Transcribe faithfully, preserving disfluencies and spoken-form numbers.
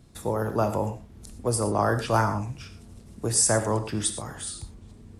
floor level was a large lounge with several juice bars.